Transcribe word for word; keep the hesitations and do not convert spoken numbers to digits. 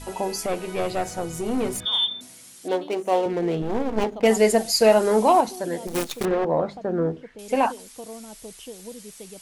consegue viajar sozinhas, não tem problema nenhum, né? Porque às vezes a pessoa ela não gosta, né? Tem gente que não gosta, não, sei lá.